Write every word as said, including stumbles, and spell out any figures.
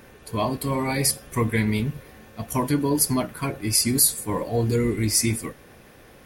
To authorize programming, a portable smart card is used for older receivers.